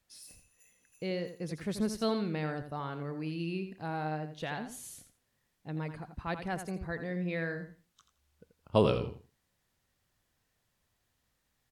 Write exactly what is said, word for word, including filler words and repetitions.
is a Christmas film marathon where we, uh, Jess, and my co- podcasting partner here. Hello.